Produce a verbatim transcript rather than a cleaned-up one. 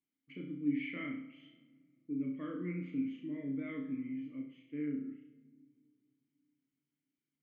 typically shops, with apartments and small balconies upstairs.